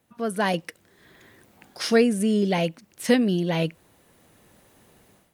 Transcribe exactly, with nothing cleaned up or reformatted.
was like crazy, like to me, like